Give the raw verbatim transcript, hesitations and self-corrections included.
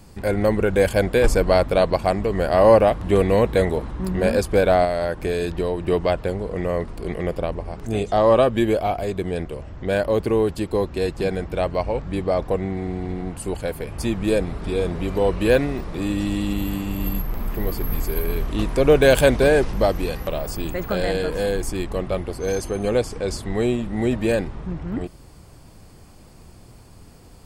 El nombre de gente se va trabajando, me ahora yo no tengo. Uh-huh. Me espera que yo yo va tengo no no trabaja. Y ahora vive a aislamiento. Me otro chico que tiene trabajo vive con su jefe. Sí, bien, bien, vivo bien y ¿cómo se dice? Y todo de gente va bien. Ahora sí. ¿Estáis contentos? Eh, eh, sí, contentos. Eh, españoles es muy muy bien. Uh-huh. Muy